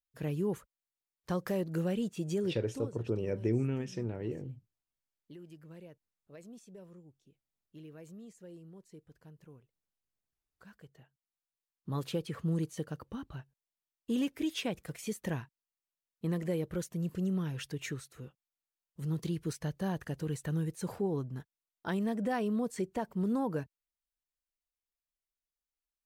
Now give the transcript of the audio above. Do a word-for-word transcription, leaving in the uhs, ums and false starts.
краев толкают говорить и делать то, esta oportunidad de una vez en la vida. Люди говорят: возьми себя в руки или возьми свои эмоции под контроль. Как это? Молчать и хмуриться, как папа? Или кричать, как сестра? Иногда я просто не понимаю, что чувствую. Внутри пустота, от которой становится холодно. А иногда эмоций так много.